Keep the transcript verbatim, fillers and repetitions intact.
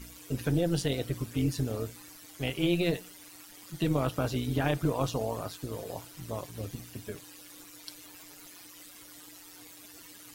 en fornemmelse af, at det kunne blive til noget. Men ikke, det må jeg også bare sige, jeg blev også overrasket over, hvor, hvor vildt det blev.